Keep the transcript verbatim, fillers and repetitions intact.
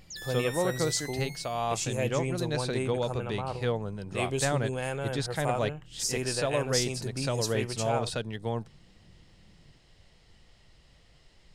Plenty so the roller coaster takes off, and you don't really necessarily go up a big a hill and then drop Neighbors down it. Anna it just kind of like accelerates and accelerates, and all of a sudden you're going